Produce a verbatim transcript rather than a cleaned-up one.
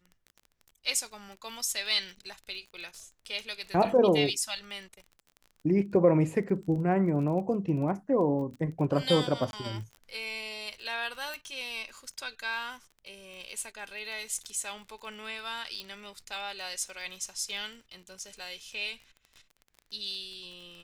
Eso, como cómo se ven las películas, qué es lo que te Ah, transmite pero visualmente. listo, pero me dice que fue un año, ¿no continuaste o encontraste otra No, pasión? eh, la verdad que justo acá eh, esa carrera es quizá un poco nueva y no me gustaba la desorganización, entonces la dejé y